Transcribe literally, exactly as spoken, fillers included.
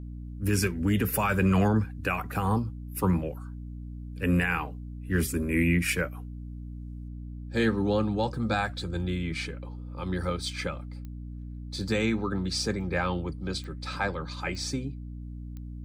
Visit we defy the norm dot com for more. And now, here's the New You Show. Hey everyone, welcome back to the New You Show. I'm your host, Chuck. Today we're going to be sitting down with Mister Tyler Heise.